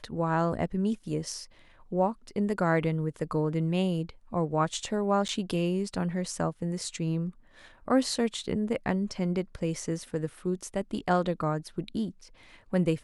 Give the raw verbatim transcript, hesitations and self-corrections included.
while Epimetheus walked in the garden with the golden maid, or watched her while she gazed on herself in the stream, or searched in the untended places for the fruits that the elder gods would eat when they